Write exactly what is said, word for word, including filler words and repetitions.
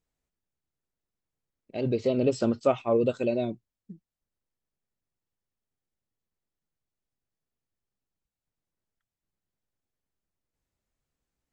البس انا لسه متسحر وداخل انام.